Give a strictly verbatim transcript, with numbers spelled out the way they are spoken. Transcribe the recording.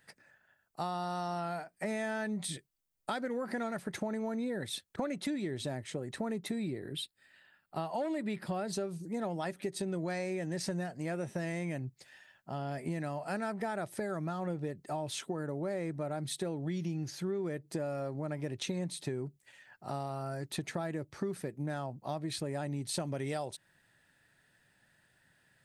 Uh, and I've been working on it for twenty-one years, twenty-two years, actually, twenty-two years, uh, only because of, you know, life gets in the way and this and that and the other thing. And, uh, you know, and I've got a fair amount of it all squared away, but I'm still reading through it uh, when I get a chance to, uh, to try to proof it. Now, obviously, I need somebody else